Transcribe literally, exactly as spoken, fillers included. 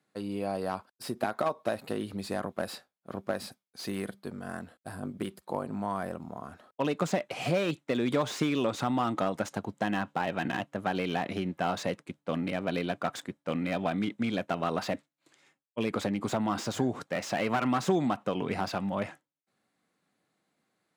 ja sitä kautta ehkä ihmisiä rupesi rupes siirtymään tähän Bitcoin-maailmaan. Oliko se heittely jo silloin samankaltaista kuin tänä päivänä, että välillä hinta on seitsemänkymmentä tonnia, välillä kaksikymmentä tonnia vai mi- millä tavalla se, oliko se niin kuin samassa suhteessa? Ei varmaan summat ollut ihan samoja.